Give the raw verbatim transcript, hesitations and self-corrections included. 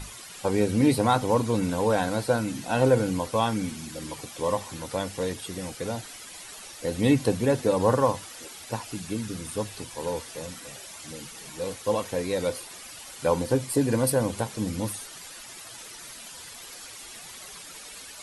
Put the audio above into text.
طب يا زميلي، سمعت برضو ان هو يعني مثلا اغلب المطاعم، لما كنت بروح مطاعم فرايد تشيكن وكده، يا زميلي التتبيله بتبقى بره تحت الجلد بالظبط وخلاص، فاهم يعني؟ لو الطبقه الخارجيه بس، لو مسكت صدر مثلا وفتحته من النص.